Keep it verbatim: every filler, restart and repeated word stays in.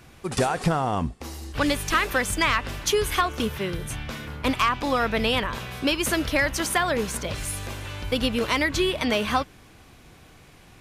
dot com. When it's time for a snack, choose healthy foods. An apple or a banana, maybe some carrots or celery sticks. They give you energy and they help